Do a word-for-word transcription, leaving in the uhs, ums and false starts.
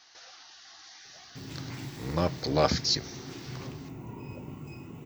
На плавки.